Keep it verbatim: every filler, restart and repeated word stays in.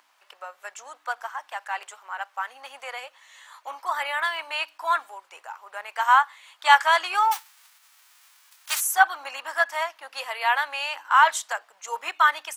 के बावजूद पर कहा कि अकाली जो हमारा पानी नहीं दे रहे उनको हरियाणा में, में कौन वोट देगा। हुड्डा ने कहा कि अकालियों की सब मिलीभगत है, क्योंकि हरियाणा में आज तक जो भी पानी की